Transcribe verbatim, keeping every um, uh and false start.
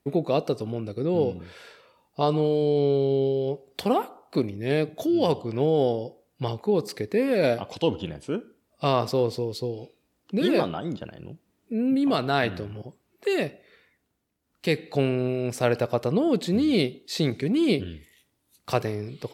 予告あったと思うんだけど、うん、あのー、トラックにね、紅白の幕をつけて、あ、寿のやつ？ああ、そうそうそう。で、今ないんじゃないの？今ないと思う。うん、で、結婚された方のうちに、新居に家電とか